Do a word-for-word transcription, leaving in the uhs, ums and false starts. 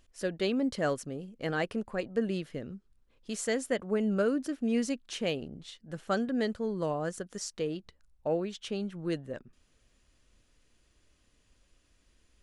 So Damon tells me, and I can quite believe him, he says that when modes of music change, the fundamental laws of the state always change with them.